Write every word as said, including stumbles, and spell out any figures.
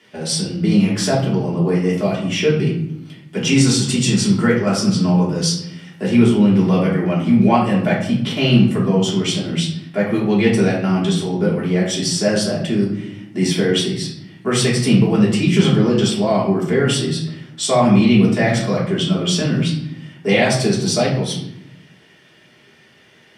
and being acceptable in the way they thought he should be. But Jesus is teaching some great lessons in all of this, that he was willing to love everyone. He wanted, in fact, he came for those who were sinners. In fact, we'll get to that now in just a little bit, where he actually says that to these Pharisees. Verse sixteen, but when the teachers of religious law, who were Pharisees, saw him eating with tax collectors and other sinners, they asked his disciples,